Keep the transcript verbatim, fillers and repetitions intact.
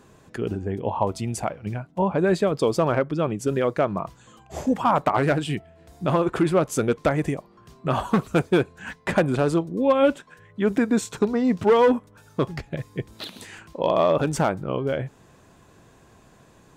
哥的这个哦，好精彩哦！你看哦，还在笑，走上来还不知道你真的要干嘛，呼啪打下去，然后 Chris Rock 整个呆掉，然后他就看着他说 ：“What you did this to me, bro？” OK， 哇，很惨 ，OK。